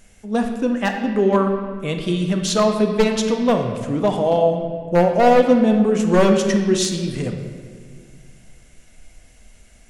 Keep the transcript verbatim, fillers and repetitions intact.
left them at the door, and he himself advanced alone through the hall, while all the members rose to receive him.